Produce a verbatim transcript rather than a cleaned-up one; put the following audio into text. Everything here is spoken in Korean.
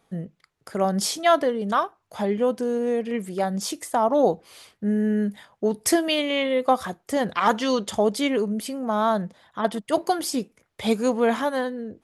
음 그런 시녀들이나 관료들을 위한 식사로 음 오트밀과 같은 아주 저질 음식만 아주 쪼끔씩 배급을 하는